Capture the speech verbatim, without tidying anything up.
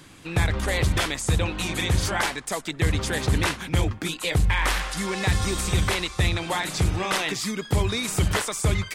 Not a crash dummy, so don't even try to talk your dirty trash to me. No B F I. You are not guilty of anything, then why did you run? Cause you the police, and first I saw you